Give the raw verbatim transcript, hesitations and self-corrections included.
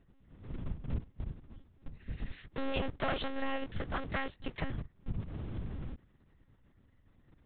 Мне тоже нравится фантастика.